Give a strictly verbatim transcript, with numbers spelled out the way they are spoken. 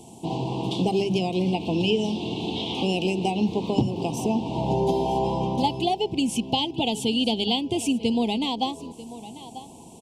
darles, llevarles la comida, poderles dar un poco de educación. La clave principal para seguir adelante sin temor a nada